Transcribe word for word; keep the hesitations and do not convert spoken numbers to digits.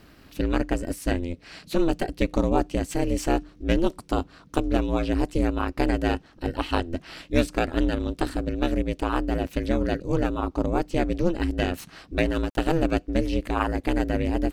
في المركز الثاني، ثم تأتي كرواتيا ثالثة بنقطة قبل مواجهتها مع كندا الأحد. يذكر أن المنتخب المغربي تعادل في الجولة الأولى مع كرواتيا بدون أهداف، بينما تغلبت بلجيكا على كندا بهدف